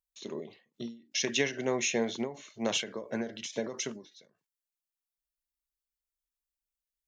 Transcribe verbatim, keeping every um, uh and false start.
strój i przedzierzgnął się znów w naszego energicznego przywódcę.